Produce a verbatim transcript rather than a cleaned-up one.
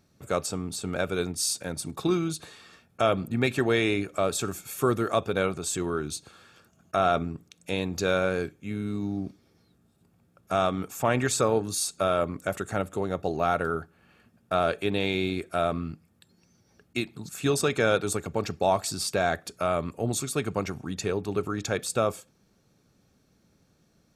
I've got some some evidence and some clues. Um, you make your way uh, sort of further up and out of the sewers, um, and uh, you um, find yourselves, um, after kind of going up a ladder, uh, in a... Um, it feels like a, there's like a bunch of boxes stacked, um, almost looks like a bunch of retail delivery type stuff.